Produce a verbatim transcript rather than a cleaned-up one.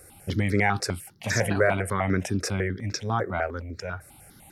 moving out of the heavy rail environment into into light rail, and uh,